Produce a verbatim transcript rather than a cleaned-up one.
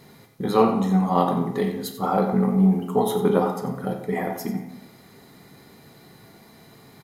Wir sollten diesen Rat im Gedächtnis behalten und ihn mit großer Bedachtsamkeit beherzigen.